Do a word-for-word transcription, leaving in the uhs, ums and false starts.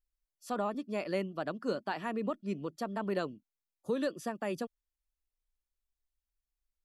Sau đó nhích nhẹ lên và đóng cửa tại hai mươi mốt nghìn một trăm năm mươi đồng. Khối lượng sang tay trong